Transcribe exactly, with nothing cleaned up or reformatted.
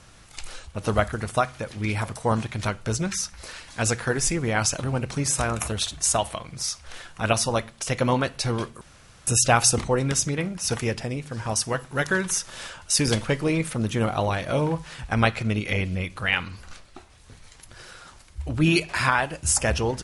Let the record reflect that we have a quorum to conduct business. As a courtesy, we ask everyone to please silence their cell phones. I'd also like to take a moment to the staff supporting this meeting, Sophia Tenney from House Records, Susan Quigley from the Juneau L I O, and my committee aide, Nate Graham. We had scheduled